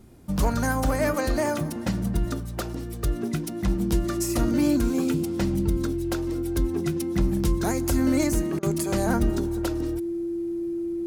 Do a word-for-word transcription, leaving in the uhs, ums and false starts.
Kuna wewe leo, siamini naitimiza ndoto yangu.